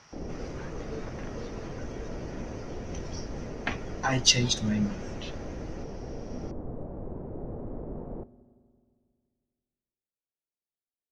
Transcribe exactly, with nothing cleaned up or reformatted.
I changed my mind.